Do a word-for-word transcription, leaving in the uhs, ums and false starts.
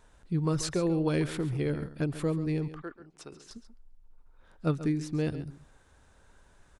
You must go away from here and from the impertinences of these men.